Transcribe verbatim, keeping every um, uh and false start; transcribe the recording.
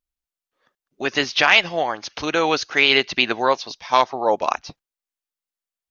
With his giant horns, Pluto was created to be the world's most powerful robot.